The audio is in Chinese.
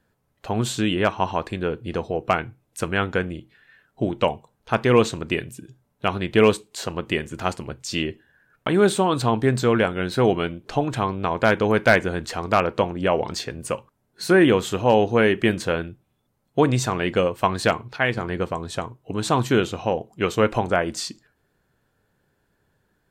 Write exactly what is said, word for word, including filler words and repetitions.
同时也要好好听着你的伙伴怎么样跟你互动，他丢了什么点子，然后你丢了什么点子，他怎么接。因为双人长篇只有两个人，所以我们通常脑袋都会带着很强大的动力要往前走，所以有时候会变成我已经想了一个方向，他也想了一个方向，我们上去的时候有时候会碰在一起。